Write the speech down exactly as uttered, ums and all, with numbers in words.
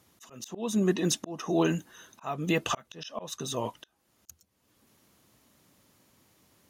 Franzosen mit ins Boot holen, haben wir praktisch ausgesorgt.